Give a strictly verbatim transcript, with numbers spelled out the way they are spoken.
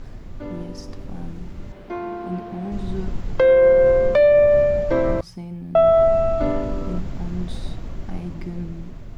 jest Wam in onze zijn in ons eigen